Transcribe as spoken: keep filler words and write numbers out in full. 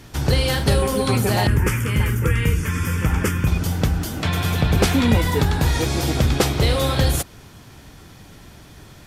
Lay out the rules that we can't break. They want us